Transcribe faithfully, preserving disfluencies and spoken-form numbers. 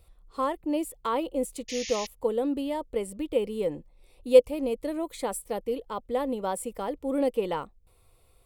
Harkness I institute of Columbia Presbyterian येथे नेत्ररोगशास्त्रातील आपला निवासीकाल पूर्ण केला.